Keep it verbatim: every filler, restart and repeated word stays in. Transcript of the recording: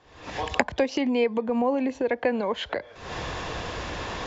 а кто сильнее богомол или сороконожка